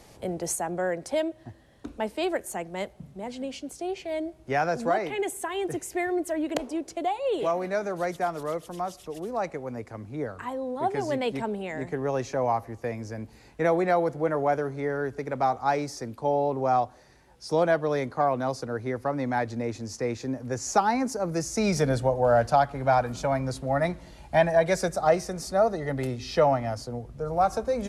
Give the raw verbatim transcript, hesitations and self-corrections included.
in December. And Tim, my favorite segment, Imagination Station. Yeah, that's right. What kind of science experiments are you going to do today? Well, we know they're right down the road from us, but we like it when they come here. I love it when you, they come you, here. You can really show off your things. And, you know, we know with winter weather here, thinking about ice and cold, well, Sloan Eberly and Carl Nelson are here from the Imagination Station. The science of the season is what we're uh, talking about and showing this morning. And I guess it's ice and snow that you're going to be showing us. And there's lots of things.